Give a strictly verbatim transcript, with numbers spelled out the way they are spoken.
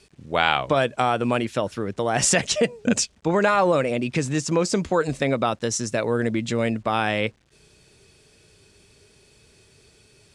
Wow. But uh, the money fell through at the last second. But we're not alone, Andy, because this the most important thing about this is that we're going to be joined by